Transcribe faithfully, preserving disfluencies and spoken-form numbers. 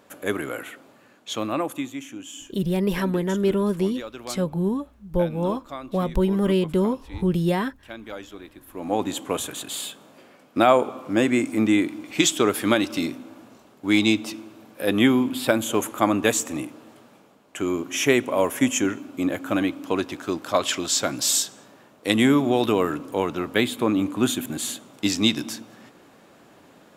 everywhere. So none of these issues iria ni hamwe na mirothi, chogu, bogo, waboi moredo, huria can be isolated from all these processes. Now, maybe in the history of humanity, we need a new sense of common destiny to shape our future in economic, political, cultural sense. A new world order based on inclusiveness is needed.